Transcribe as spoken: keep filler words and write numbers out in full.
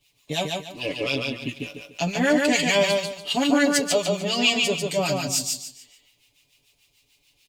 Yep. America has hundreds of millions of guns.